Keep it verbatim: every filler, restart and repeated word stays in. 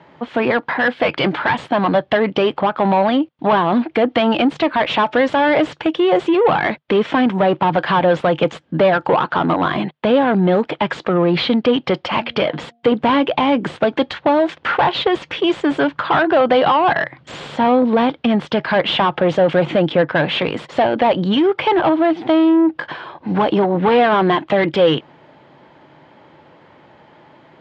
So you're perfect. Impress them on the third date, guacamole? Well, good thing Instacart shoppers are as picky as you are. They find ripe avocados like it's their guac on the line. They are milk expiration date detectives. They bag eggs like the twelve precious pieces of cargo they are. So let Instacart shoppers overthink your groceries so that you can overthink what you'll wear on that third date.